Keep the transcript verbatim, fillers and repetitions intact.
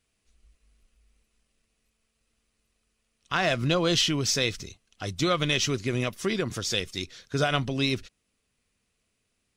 I have no issue with safety. I do have an issue with giving up freedom for safety because I don't believe